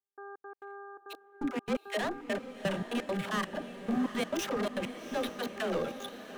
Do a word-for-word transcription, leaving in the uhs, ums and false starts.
projecte de tenir el far un model sobre la vida dels pescadors.